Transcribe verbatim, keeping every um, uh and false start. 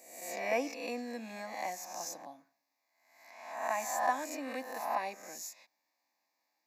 late in the meal as possible by starting with the fibers